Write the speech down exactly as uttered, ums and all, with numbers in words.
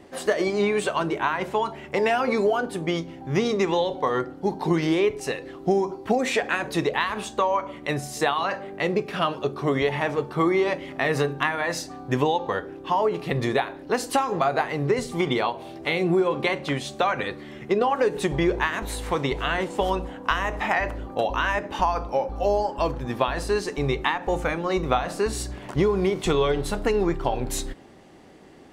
that you use on the iPhone, and now you want to be the developer who creates it, who push your app to the App Store and sell it and become a career, have a career as an iOS developer. How you can do that? Let's talk about that in this video, and we will get you started. In order to build apps for the iPhone, iPad or iPod or all of the devices in the Apple family devices, you need to learn something we call